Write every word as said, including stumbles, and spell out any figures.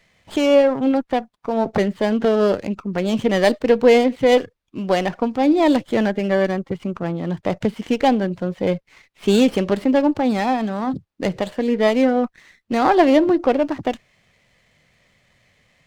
Que uno está como pensando en compañía en general, pero pueden ser buenas compañías las que uno tenga durante cinco años, no está especificando, entonces sí, cien por ciento acompañada, ¿no? De estar solidario, no, la vida es muy corta para estar